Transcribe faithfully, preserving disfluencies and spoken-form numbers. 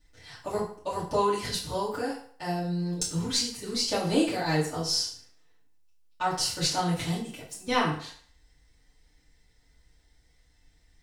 Over, over poli gesproken, um, hoe, ziet, hoe ziet jouw week eruit als arts verstandelijk gehandicapt? Ja,